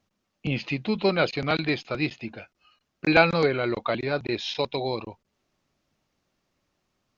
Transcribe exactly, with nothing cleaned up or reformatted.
Instituto Nacional de Estadística: Plano de la localidad de Soto Goro.